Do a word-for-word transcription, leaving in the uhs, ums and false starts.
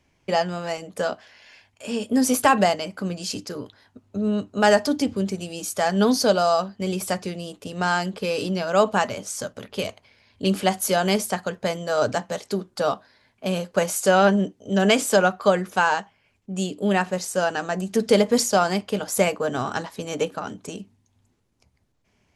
al momento. E non si sta bene, come dici tu, m- ma da tutti i punti di vista, non solo negli Stati Uniti, ma anche in Europa adesso, perché l'inflazione sta colpendo dappertutto e questo n- non è solo colpa di una persona, ma di tutte le persone che lo seguono alla fine dei conti.